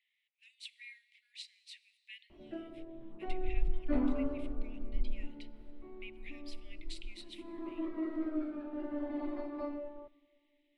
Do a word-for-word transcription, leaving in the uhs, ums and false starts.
Those rare persons who have been in love, and who have not completely forgotten it yet, may perhaps find excuses for me.